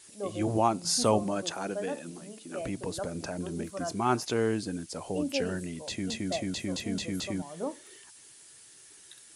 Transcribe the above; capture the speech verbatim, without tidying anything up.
you dove want so much out of it, and like you know people spend time to make these monsters, and it's a whole journey to to to to to to to